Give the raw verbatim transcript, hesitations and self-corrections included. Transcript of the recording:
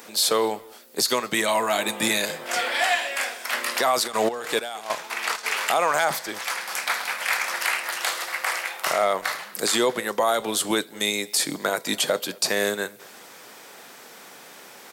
And so it's going to be all right in the end. God's going to work it out. I don't have to. Uh, as you open your Bibles with me to Matthew chapter ten, and